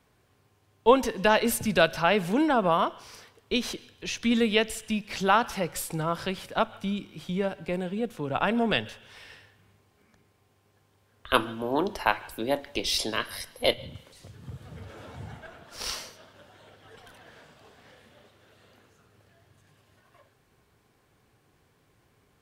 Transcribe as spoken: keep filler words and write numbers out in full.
Und da ist die Datei, wunderbar. Ich spiele jetzt die Klartextnachricht ab, die hier generiert wurde. Einen Moment. Am Montag wird geschlachtet.